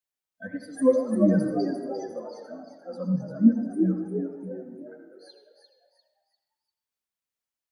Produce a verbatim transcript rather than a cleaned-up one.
Aquestes dues teories de les escales es van basar en la teoria de